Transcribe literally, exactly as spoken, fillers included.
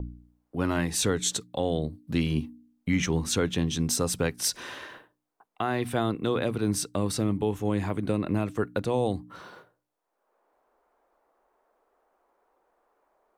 when I searched all the usual search engine suspects, I found no evidence of Simon Beaufoy having done an advert at all.